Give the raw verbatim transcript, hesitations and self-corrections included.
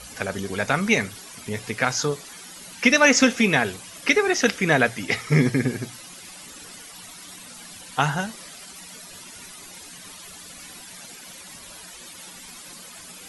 está la película también. En este caso, ¿qué te pareció el final? ¿Qué te pareció el final a ti? Ajá.